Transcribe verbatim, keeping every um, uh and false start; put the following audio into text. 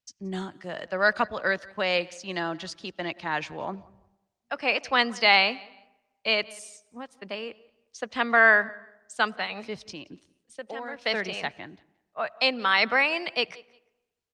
Not good. There were a couple earthquakes, you know, just keeping it casual. Okay, it's Wednesday. It's what's the date? September something. fifteenth. September or fifteenth. thirty-second. In my brain, it